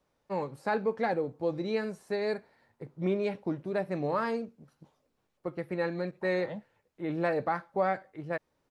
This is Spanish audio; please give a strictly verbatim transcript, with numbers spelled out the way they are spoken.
No, salvo, claro, podrían ser eh, mini esculturas de Moai, porque finalmente Ok. Isla de Pascua, Isla